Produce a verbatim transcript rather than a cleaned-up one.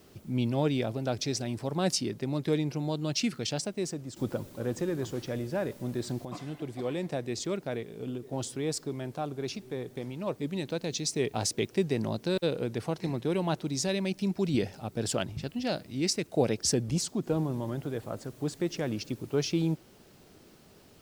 minorii având acces la informație, de multe ori într-un mod nociv, că și asta trebuie să discutăm. Rețele de socializare, unde sunt conținuturi violente adeseori, care îl construiesc mental greșit pe, pe minor. Ei bine, toate aceste aspecte denotă de foarte multe ori o maturizare mai timpurie a persoanei. Și atunci este corect să discutăm în momentul de față cu specialiștii, cu toți cei